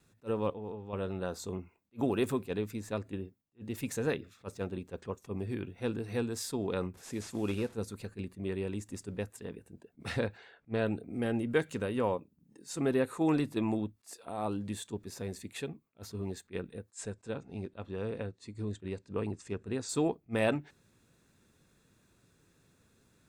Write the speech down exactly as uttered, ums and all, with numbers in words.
Det var, var den där som, det går, det funkar, det finns alltid, det fixar sig, fast jag inte riktigt har klart för mig hur. Hellre, hellre så än se svårigheterna så kanske lite mer realistiskt och bättre, jag vet inte. men, men i böckerna, ja, som en reaktion lite mot all dystopisk science fiction, alltså hungerspel et cetera. Inget, jag tycker hungerspel är jättebra, inget fel på det, så, men